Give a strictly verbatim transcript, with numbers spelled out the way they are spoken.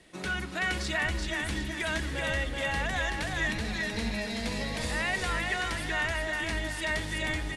Görmeye